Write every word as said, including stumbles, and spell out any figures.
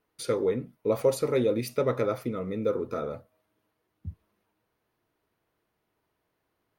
següent, la força reialista va quedar finalment derrotada.